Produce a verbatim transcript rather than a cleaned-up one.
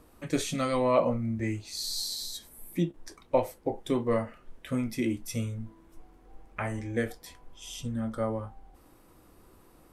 Ito Shinagawa on the fifth of October twenty eighteen. I left Shinagawa.